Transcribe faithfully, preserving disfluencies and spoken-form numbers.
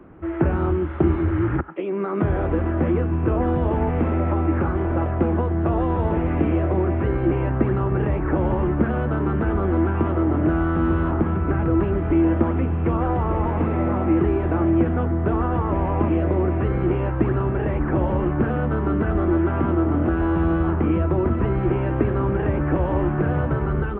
Framtid innan ödet säger stopp. Har vi chans att få vår topp? Det är vår frihet inom räckhåll. Na, na, na, na, na, na, na, na. När de inser vart vi ska har vi redan gett oss av. Det är vår frihet inom räckhåll. Na, na, na, na, na, na, na, na. Det är vår frihet inom räckhåll. Na, na, na, na,